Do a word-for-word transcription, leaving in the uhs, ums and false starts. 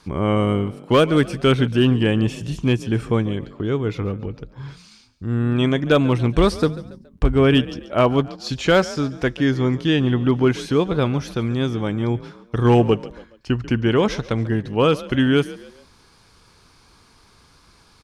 Э, вкладывайте тоже деньги, а не сидите на телефоне. Это хуёвая же работа. Иногда можно просто поговорить. А вот сейчас такие звонки я не люблю больше всего, потому что мне звонил робот. Типа ты берешь, а там говорит: вас привет.